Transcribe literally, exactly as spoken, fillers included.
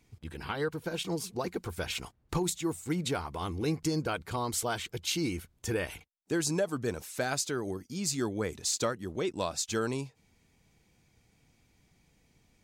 You can hire professionals like a professional. Post your free job on linkedin.com slash achieve today. There's never been a faster or easier way to start your weight loss journey